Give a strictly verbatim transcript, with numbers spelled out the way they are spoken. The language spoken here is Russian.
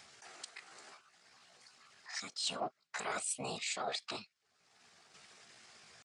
Хочу красные шорты.